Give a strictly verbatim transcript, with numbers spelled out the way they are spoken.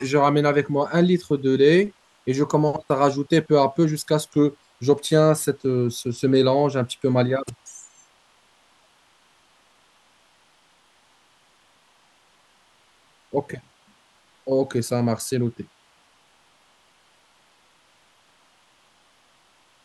je ramène avec moi un litre de lait et je commence à rajouter peu à peu jusqu'à ce que j'obtiens cette, euh, ce, ce mélange un petit peu malléable. Ok, ok, ça marche, c'est noté.